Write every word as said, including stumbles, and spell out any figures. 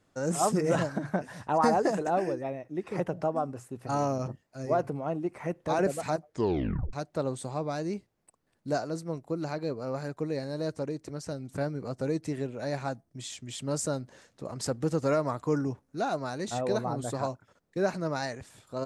اه بس بالظبط. يعني. او على الاقل في الاول يعني ليك حتت طبعا، بس في ال... اه ايوه. وقت معين ليك حته انت عارف بقى. حتى حتى لو صحاب عادي، لا لازم كل حاجة يبقى واحد كل، يعني انا ليا طريقتي مثلا فاهم، يبقى طريقتي غير اي حد، مش مش مثلا تبقى مثبتة طريقة مع كله، لا معلش اه كده والله احنا مش عندك صحاب، حق. كده احنا معارف